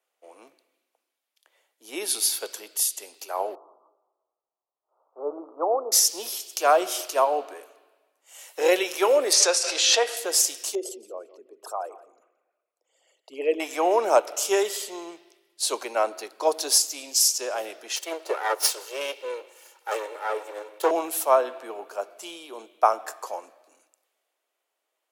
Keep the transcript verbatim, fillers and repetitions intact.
Jesus vertritt den Glauben. Religion ist nicht gleich Glaube. Religion ist das Geschäft, das die Kirchenleute betreiben. Die Religion hat Kirchen, sogenannte Gottesdienste, eine bestimmte Art zu reden, einen eigenen Tonfall, Bürokratie und Bankkonten.